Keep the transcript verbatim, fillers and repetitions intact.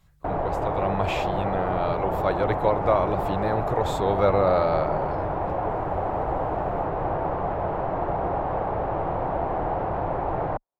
con questa drum machine lo fai, ricorda alla fine un crossover